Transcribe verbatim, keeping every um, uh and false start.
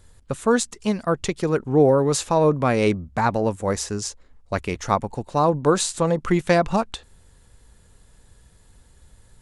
The first inarticulate roar was followed by a babble of voices, like a tropical cloud bursts on a prefab hut.